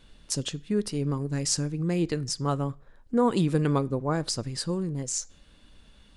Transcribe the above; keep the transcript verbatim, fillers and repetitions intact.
Such a beauty among thy serving maidens, mother, nor even among the wives of his holiness.